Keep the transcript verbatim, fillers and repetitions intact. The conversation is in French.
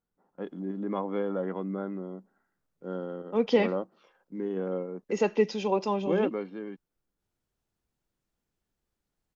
Les, les Marvel, Iron Man, euh, euh, Ok. voilà. Mais euh, Et ça te plaît toujours autant ouais, aujourd'hui? bah, j'ai